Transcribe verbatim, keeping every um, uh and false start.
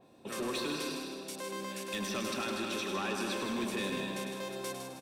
forces, and sometimes it just rises from within.